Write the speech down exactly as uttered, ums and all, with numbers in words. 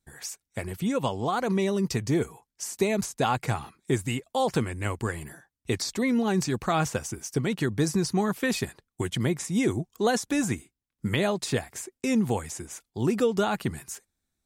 And if you have a lot of mailing to do, Stamps dot com is the ultimate no-brainer. It streamlines your processes to make your business more efficient, which makes you less busy. Mail checks, invoices, legal documents,